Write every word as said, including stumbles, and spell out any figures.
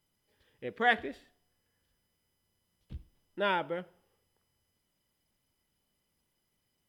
At practice? Nah, bro.